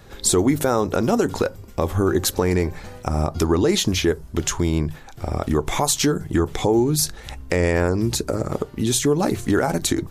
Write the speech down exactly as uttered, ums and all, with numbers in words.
So we found another clip of her explaining uh, the relationship between uh, your posture, your pose, and uh, just your life, your attitude.